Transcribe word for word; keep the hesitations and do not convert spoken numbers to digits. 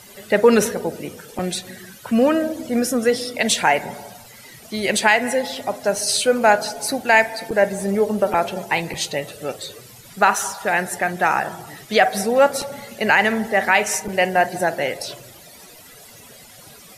der Bundesrepublik. Und Kommunen, die müssen sich entscheiden. Die entscheiden sich, ob das Schwimmbad zubleibt oder die Seniorenberatung eingestellt wird. Was für ein Skandal. Wie absurd in einem der reichsten Länder dieser Welt.